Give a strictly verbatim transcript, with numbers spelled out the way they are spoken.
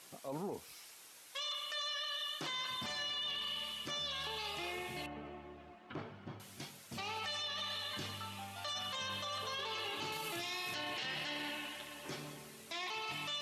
el blues.